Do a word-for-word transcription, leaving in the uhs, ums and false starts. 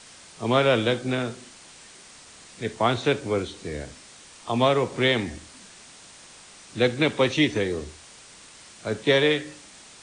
અમારા લગ્ન એ પાંસઠ વર્ષ થયા. અમારો પ્રેમ લગ્ન પછી થયો. અત્યારે